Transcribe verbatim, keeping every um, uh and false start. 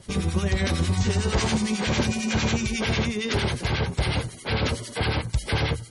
clear to me.